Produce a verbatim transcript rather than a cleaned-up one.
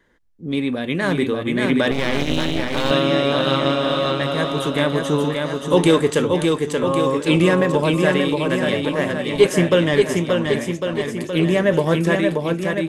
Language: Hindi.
मेरी बारी ना, अभी तो अभी मेरी बारी आई। अ, मैं क्या पूछूं क्या पूछूं क्या पूछूं ओके ओके चलो ओके ओके चलो ओके ओके इंडिया में बहुत सारी बहुत सारी पता है, एक सिंपल मैं एक सिंपल मैं एक सिंपल मैं इंडिया में बहुत सारी बहुत सारी